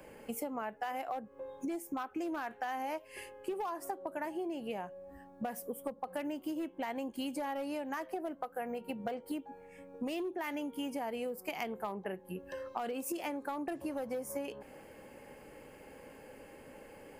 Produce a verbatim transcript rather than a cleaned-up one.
इसे मारता है और इतने स्मार्टली मारता है कि वो आज तक पकड़ा ही नहीं गया। बस उसको पकड़ने की ही प्लानिंग की जा रही है, और ना केवल पकड़ने की बल्कि मेन प्लानिंग की जा रही है उसके एनकाउंटर की। और इसी एनकाउंटर की वजह से